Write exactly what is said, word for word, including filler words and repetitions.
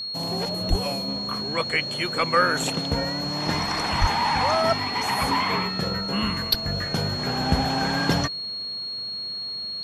Crooked cucumbers. Mm.